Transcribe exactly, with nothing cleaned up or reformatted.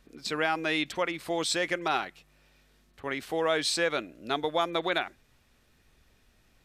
It's around the twenty-four second mark. twenty-four oh seven. Number one, the winner.